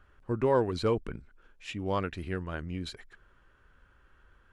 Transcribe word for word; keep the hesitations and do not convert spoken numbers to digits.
Her door was open. She wanted to hear my music.